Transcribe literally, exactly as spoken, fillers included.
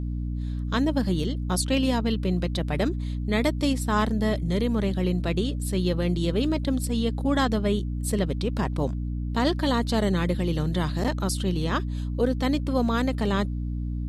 அந்த வகையில் ஆஸ்திரேலியாவில் பின்பற்றப்படும் நடத்தை சார்ந்த நெறிமுறைகளின்படி செய்ய வேண்டியவை மற்றும் செய்யக்கூடாதவை சிலவற்றை பார்ப்போம். பல் கலாச்சார நாடுகளில் ஒன்றாக ஆஸ்திரேலியா ஒரு தனித்துவமான கலா